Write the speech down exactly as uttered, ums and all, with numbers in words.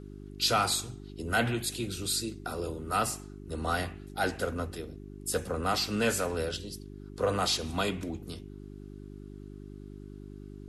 часу і надлюдських зусиль, але у нас немає альтернативи. Це про нашу незалежність, про наше майбутнє.